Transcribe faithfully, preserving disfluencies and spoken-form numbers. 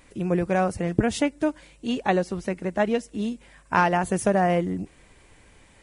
involucrados en el proyecto y a los subsecretarios y a la asesora del